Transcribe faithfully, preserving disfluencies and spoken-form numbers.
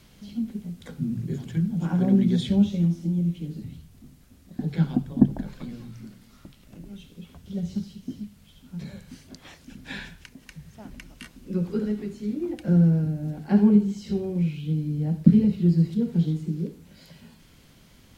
Si, peut-être. Comme, éventuellement, enfin, avant l'édition, j'ai enseigné la philosophie. Aucun rapport, donc, a priori. Je, je, je, la science-fiction. Donc, Audrey Petit, euh, avant l'édition, j'ai appris la philosophie, enfin, j'ai essayé.